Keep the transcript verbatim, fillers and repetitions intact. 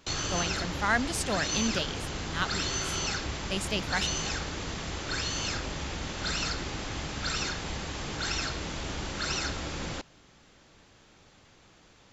going from farm to store in days, not weeks. They stay fresh.